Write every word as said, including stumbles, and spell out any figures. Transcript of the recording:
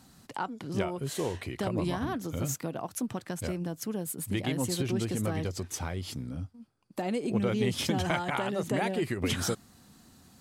ab. So. Ja, ist so okay. Kann da, man ja, machen, also, das gehört auch zum Podcast-Leben ja. dazu. Das ist nicht Wir alles hier so durchgestylt. Wir geben uns zwischendurch immer wieder so Zeichen. Ne? Deine ignoriere ich knallhart. Ja, das deine, merke ich übrigens.